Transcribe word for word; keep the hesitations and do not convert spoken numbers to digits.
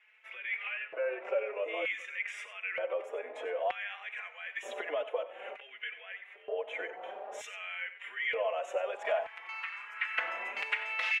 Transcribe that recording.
Sledding. I am very excited about He's excited about dog sledding too. I, uh, I can't wait. This is pretty much what, what we've been waiting for. Trip. So bring it on, I say. Let's go.